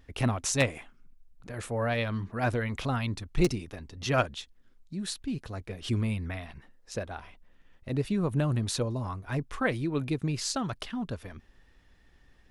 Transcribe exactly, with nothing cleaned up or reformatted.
I cannot say. Therefore I am rather inclined to pity than to judge." "You speak like a humane man," said I, "and if you have known him so long, I pray you will give me some account of him."